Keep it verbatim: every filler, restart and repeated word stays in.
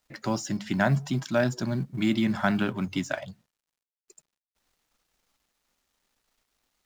Sektors sind Finanzdienstleistungen, Medien, Handel und Design.